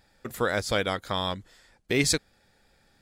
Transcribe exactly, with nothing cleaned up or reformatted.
for S I dot com. Basically,